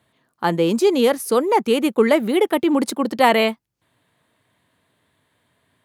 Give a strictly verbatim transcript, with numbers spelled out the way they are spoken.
அந்த என்ஜினியர் சொன்ன தேதிக்குள்ள வீடு கட்டி முடிச்சு கொடுத்துட்டாரே!